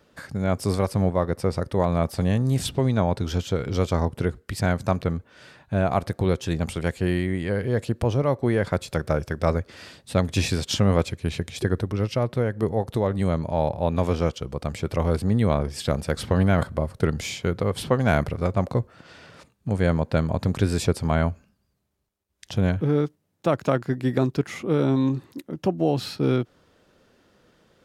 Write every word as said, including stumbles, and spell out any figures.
na co zwracam uwagę, co jest aktualne, a co nie. Nie wspominam o tych rzeczy, rzeczach, o których pisałem w tamtym artykule, czyli na przykład w jakiej, jakiej porze roku jechać i tak dalej, i tak dalej. Czy tam gdzieś się zatrzymywać, jakieś, jakieś tego typu rzeczy, ale to jakby uaktualniłem o, o nowe rzeczy, bo tam się trochę zmieniła sytuacja, jak wspominałem chyba w którymś, to wspominałem, prawda, Tomku? Mówiłem o tym, o tym kryzysie, co mają, czy nie? Tak, tak, gigantyczny. To było z